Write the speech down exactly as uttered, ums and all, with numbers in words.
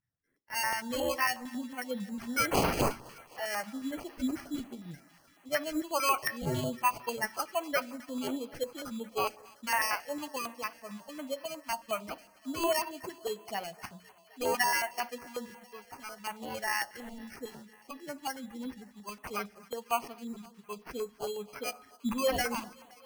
মেয়েরা বিভিন্ন ধরনের বিজনেস বিজনেসে ইনক্লুসিভ না। যেমন ধরো আমি কাজ করলাম, তখন দেখবো তুমি হচ্ছে ফেসবুকে বা অন্য কোনো প্ল্যাটফর্মে, অন্য যে কোনো প্ল্যাটফর্মে মেয়েরা হচ্ছে পেজ চালাচ্ছে, মেয়েরা কাপড় বিক্রি করছে বা মেয়েরা বিভিন্ন ধরনের জিনিস বিক্রি করছে, কেউ প্রসাধন বিক্রি করছে, কেউ হচ্ছে জুয়েলারি